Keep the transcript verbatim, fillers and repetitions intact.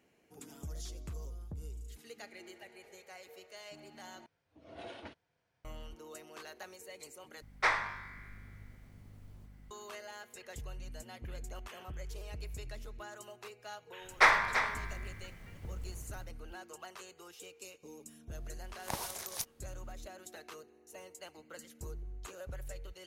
Minha hora chegou. Explica, acredita, critica e fica a gritar. Duas mulatas me seguem, são pretas. Ela fica escondida na track. Tem uma pretinha que fica a chupar o meu pica-bu. Explica, critica, porque sabem que eu nago bandido chique. Representar o meu grupo, quero baixar o estatuto. Sem tempo pra disputa, que eu é perfeito de